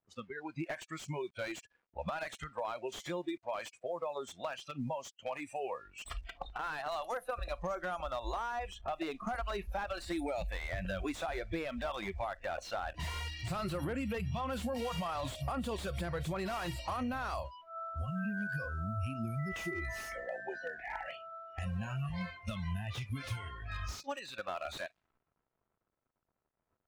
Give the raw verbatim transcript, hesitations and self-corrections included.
The beer with the extra smooth taste, Labatt Extra Dry, will still be priced four dollars less than most twenty-fours. Hi, hello. We're filming a program on the lives of the incredibly fabulously wealthy, and uh, we saw your B M W parked outside. Tons of really big bonus reward miles until September twenty-ninth on Now. One year ago, he learned the truth. You're a wizard, Harry. And now, the magic returns. What is it about us, Ed?